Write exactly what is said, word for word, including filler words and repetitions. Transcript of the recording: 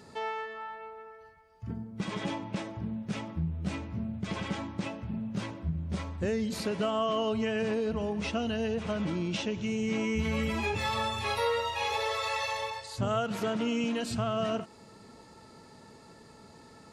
ای صدای روشن همیشگی، سرزمین سر